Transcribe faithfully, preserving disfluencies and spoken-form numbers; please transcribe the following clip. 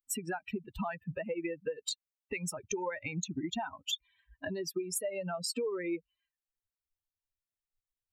that's exactly the type of behavior that things like DORA aim to root out. And as we say in our story,